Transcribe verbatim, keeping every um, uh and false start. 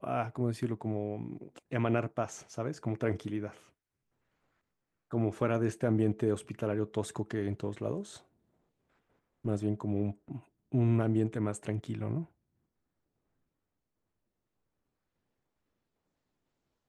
ah, ¿cómo decirlo? Como emanar paz, ¿sabes? Como tranquilidad. Como fuera de este ambiente hospitalario tosco que hay en todos lados. Más bien como un, un ambiente más tranquilo, ¿no?